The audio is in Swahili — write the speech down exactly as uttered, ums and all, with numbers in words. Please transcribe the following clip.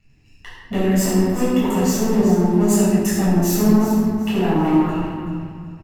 Darasani kwetu kasoro zinaongoza katika masomo kila mwaka.